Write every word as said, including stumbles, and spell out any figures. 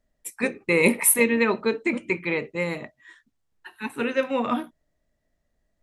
作って、エクセルで送ってきてくれて、なんかそれでもう、あ